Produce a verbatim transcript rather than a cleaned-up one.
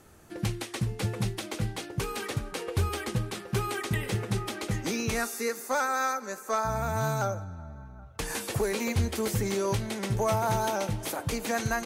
Asiyefaa amefaa, kweli mtu sio mbwa. Sa hivyo